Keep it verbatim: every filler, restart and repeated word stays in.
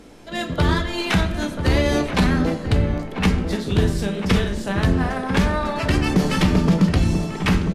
Everybody understands now. Just listen to the sound.